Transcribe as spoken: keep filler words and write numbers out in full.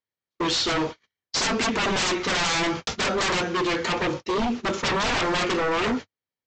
So some people might, uh, that might not be their cup of tea, but for me, I like it a lot.